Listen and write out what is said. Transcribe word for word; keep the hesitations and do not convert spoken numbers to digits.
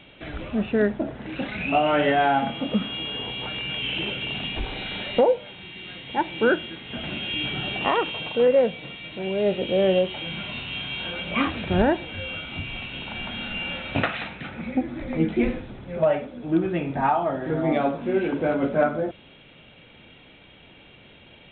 For sure. Oh, yeah. Oh, Casper. Ah, there it is. Oh, where is it? There it is. Casper. He keeps, like, losing power. Losing altitude? Is that what's happening?